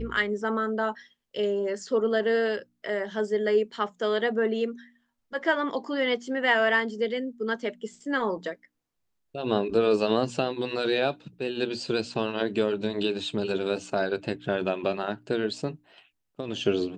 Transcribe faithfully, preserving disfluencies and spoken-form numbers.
Aynı zamanda e, soruları e, hazırlayıp haftalara böleyim. Bakalım okul yönetimi ve öğrencilerin buna tepkisi ne olacak? Tamamdır, o zaman sen bunları yap. Belli bir süre sonra gördüğün gelişmeleri vesaire tekrardan bana aktarırsın. Konuşuruz.